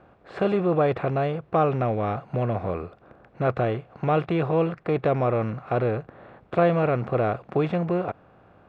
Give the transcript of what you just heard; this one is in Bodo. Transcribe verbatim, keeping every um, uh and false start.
सोलिबोबाय थानाय पालनावआ मन'हल, नाथाय माल्टी-हल कैटामारन आरो ट्राइमारानफोरा बयजोंबो